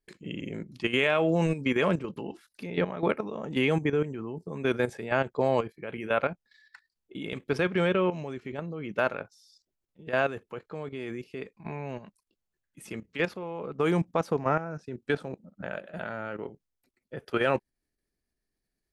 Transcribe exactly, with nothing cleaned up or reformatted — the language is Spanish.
Y llegué a un video en YouTube, que yo me acuerdo, llegué a un video en YouTube donde te enseñaban cómo modificar guitarras. Y empecé primero modificando guitarras. Ya después como que dije, "Mm, y si empiezo, doy un paso más, si empiezo a, a estudiar